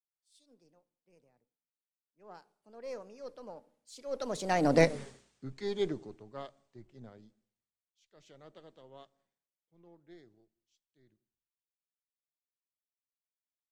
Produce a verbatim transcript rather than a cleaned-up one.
真理の例である。世はこの例を見ようとも知ろうともしないので、受け入れることができない。しかしあなた方はこの例を知っている。